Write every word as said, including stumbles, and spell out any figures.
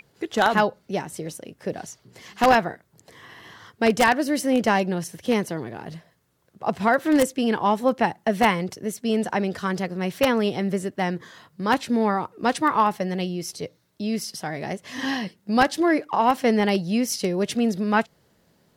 Good job. How, yeah, seriously, kudos. However, my dad was recently diagnosed with cancer. Oh my God. Apart from this being an awful event, this means I'm in contact with my family and visit them much more, much more often than I used to. Used, sorry guys, much more often than I used to, which means much.